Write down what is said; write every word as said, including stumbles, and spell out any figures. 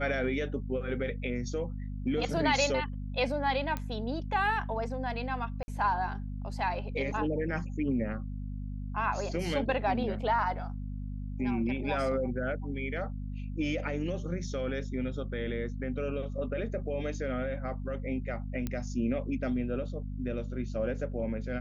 maravilla tú poder ver eso. Los ¿Es una arena, ¿Es una arena finita o es una arena más pesada? O sea, es, es, es más... una arena fina. Ah, oye, súper Caribe, claro. Sí, no, la verdad, mira. Y hay unos resorts y unos hoteles. Dentro de los hoteles te puedo mencionar el Hard Rock en, ca- en Casino, y también de los, de los resorts te puedo mencionar